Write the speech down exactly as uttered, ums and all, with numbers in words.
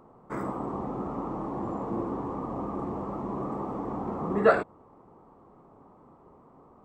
Bir de